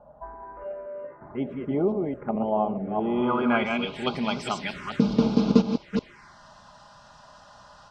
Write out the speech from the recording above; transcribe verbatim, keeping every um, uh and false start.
H Q, coming along really nicely. It's looking like something.